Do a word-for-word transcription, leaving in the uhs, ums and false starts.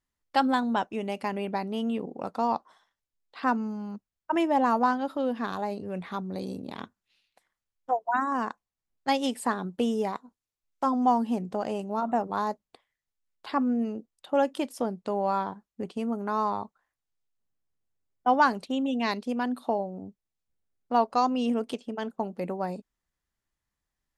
กำลังแบบอยู่ในการ rebranding อยู่ แล้วก็ทำ ถ้ามีเวลาว่าง ก็คือหาอะไรอย่างอื่นทำ อะไรอย่างเงี้ย แต่ว่าในอีก สาม ปีอะ ต้องมองเห็นตัวเองว่าแบบว่า ทำธุรกิจส่วนตัวอยู่ที่เมืองนอก ระหว่างที่มีงานที่มั่นคง แล้วก็มีธุรกิจที่มั่นคงไปด้วย